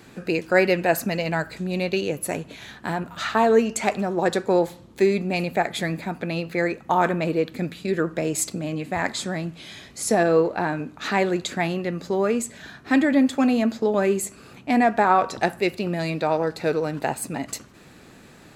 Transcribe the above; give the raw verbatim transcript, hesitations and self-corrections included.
It would be a great investment in our community. It's a um, highly technological food manufacturing company, very automated, computer-based manufacturing, so um, highly trained employees, one hundred twenty employees, and about a fifty million dollars total investment.